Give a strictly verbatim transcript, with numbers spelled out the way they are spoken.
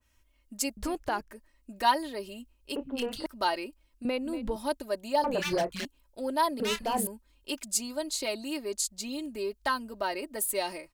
ਜਿੱਥੋਂ ਤੱਕ ਗੱਲ ਰਹੀ ਇੱਕ ਲੇਖਕ ਬਾਰੇ, ਮੈਨੂੰ ਬਹੁਤ ਵਧੀਆ ਲੱਗਿਆ ਕਿ ਉਨ੍ਹਾਂ ਨੇ ਸਾਨੂੰ ਇੱਕ ਜੀਵਨ ਸ਼ੈਲੀ ਵਿੱਚ ਜੀਣ ਦੇ ਢੰਗ ਬਾਰੇ ਦੱਸਿਆ ਹੈ।